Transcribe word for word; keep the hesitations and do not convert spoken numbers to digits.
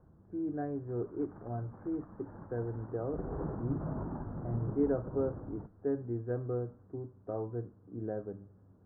P nine zero eight one three six seven Del E, and date of birth is ten December two thousand eleven.